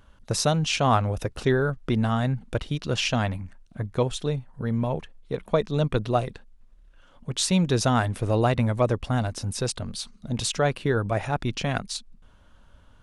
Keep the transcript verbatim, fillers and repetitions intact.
The sun shone with a clear, benign, but heatless shining, a ghostly, remote, yet quite limpid light, which seemed designed for the lighting of other planets and systems, and to strike here by happy chance.